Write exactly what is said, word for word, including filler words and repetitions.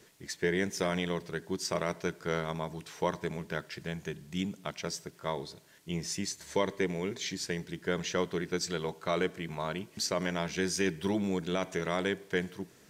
Experiența anilor trecuți arată că am avut foarte multe accidente din această cauză. Insist foarte mult și să implicăm și autoritățile locale, primarii, să amenajeze drumuri laterale pentru